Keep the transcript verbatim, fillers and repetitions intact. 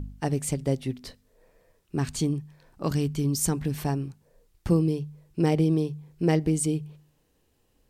avec celle d'adulte. Martine aurait été une simple femme, paumée, mal aimée, mal baisée,